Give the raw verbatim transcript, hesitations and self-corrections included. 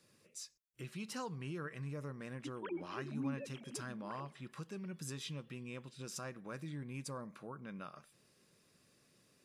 If you tell me or any other manager why you want to take the time off, you put them in a position of being able to decide whether your needs are important enough.